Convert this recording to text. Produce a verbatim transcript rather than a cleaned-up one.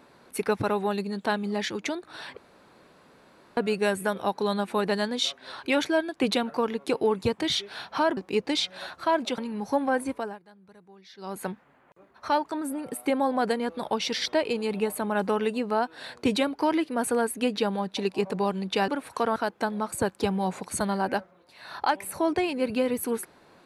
Energetika farovonligini ta'minlash uchun tabiiy gazdan oqilona foydalanish, yoshlarni tejamkorlikka o'rgatish, har etish har jihatning muhim vazifalaridan biri bo'lishi lozim. Xalqimizning iste'mol madaniyatini oshirishda energiya samaradorligi va tejamkorlik masalasiga jamoatchilik e'tiborini jalb bir fuqaro xatdan maqsadga muvofiq sanaladi. Aks holda energiya resurslari